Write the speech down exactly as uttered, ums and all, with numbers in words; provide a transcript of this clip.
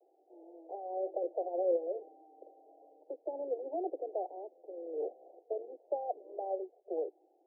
Uh, thanks for having me. So, Shannon, we want to begin by asking you, when you saw Molly Sports,